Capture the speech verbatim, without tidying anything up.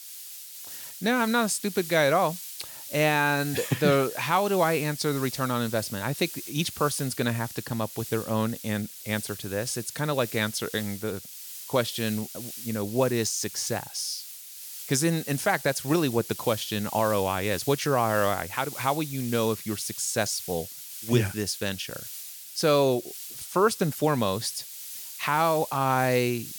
No, I'm not a stupid guy at all. And the how do I answer the return on investment? I think each person's going to have to come up with their own an, answer to this. It's kind of like answering the question, you know, what is success? Because in, in fact, that's really what the question R O I is. What's your R O I? How do, how will you know if you're successful with yeah. this venture? So first and foremost, how I